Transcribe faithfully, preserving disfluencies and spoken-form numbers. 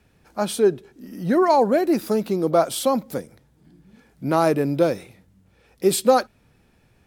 I said, you're already thinking about something night and day. It's not